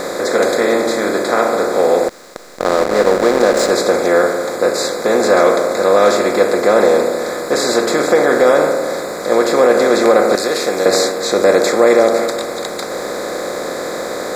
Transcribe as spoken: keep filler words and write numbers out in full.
It's going to fit into the top of the pole. Uh, we have a wing nut system here that spins out that allows you to get the gun in. This is a two-finger gun, and what you want to do is you want to position this so that it's right up